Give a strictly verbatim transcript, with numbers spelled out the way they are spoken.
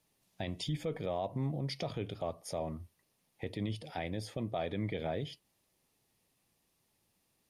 Ein tiefer Graben und Stacheldrahtzaun, hätte nicht eines von beidem gereicht?